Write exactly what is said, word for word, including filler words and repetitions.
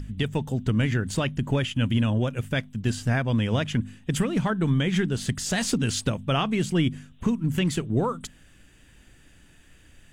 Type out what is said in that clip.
difficult to measure. It's like the question of, you know, what effect did this have on the election? It's really hard to measure the success of this stuff, but obviously Putin thinks it works.